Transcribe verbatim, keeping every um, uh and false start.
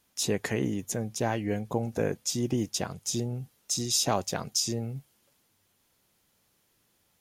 且可以增加员工的激励奖金、绩效奖金。